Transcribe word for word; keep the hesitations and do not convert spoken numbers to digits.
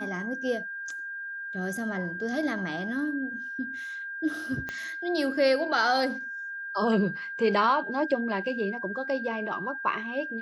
làm cái kia. Trời, sao mà tôi thấy là mẹ nó nó nhiều khê quá bà ơi. Ừ, thì đó, nói chung là cái gì nó cũng có cái giai đoạn vất vả hết.